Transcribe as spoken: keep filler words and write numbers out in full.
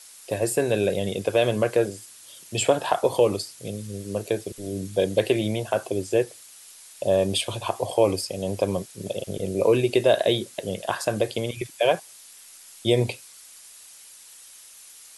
تحس ان ال... يعني انت فاهم المركز مش واخد حقه خالص، يعني المركز الب- الباك اليمين حتى بالذات آه، مش واخد حقه خالص. يعني انت ما... يعني اللي قول لي كده اي يعني احسن باك يمين يجي في دماغك. يمكن.